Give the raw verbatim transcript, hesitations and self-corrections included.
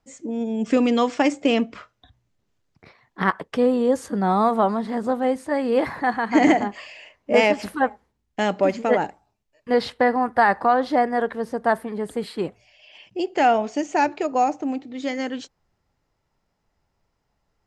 um filme novo faz tempo. Ah, que isso, não, vamos resolver isso aí. É, Deixa eu te, f- fa- ah, pode de- falar. deixa eu te perguntar, qual o gênero que você tá afim de assistir? Então, você sabe que eu gosto muito do gênero de